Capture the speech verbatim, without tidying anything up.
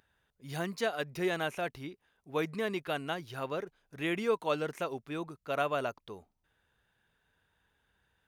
ह्यांच्या अध्ययनासाठी वैज्ञानिकांना ह्यावर रेडिओ कॉलरचा उपयोग करावा लागतो.